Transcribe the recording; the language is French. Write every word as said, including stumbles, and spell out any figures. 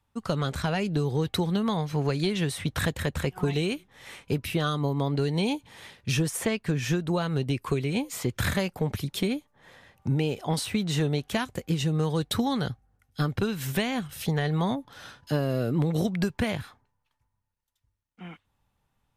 comme un travail de retournement. Vous voyez, je suis très très très collée, et puis à un moment donné, je sais que je dois me décoller, c'est très compliqué, mais ensuite je m'écarte et je me retourne un peu vers finalement euh, mon groupe de pairs.